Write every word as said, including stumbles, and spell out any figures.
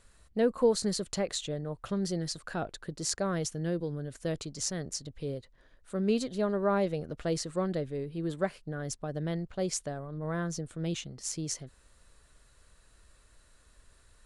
No coarseness of texture nor clumsiness of cut could disguise the nobleman of thirty descents, it appeared, for immediately on arriving at the place of rendezvous he was recognised by the men placed there on Morin's information to seize him.